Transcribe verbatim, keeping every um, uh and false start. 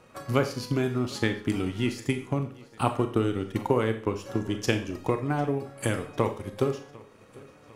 βασισμένο σε επιλογή στίχων από το ερωτικό έπος του Βιτσέντζου Κορνάρου, Ερωτόκριτος,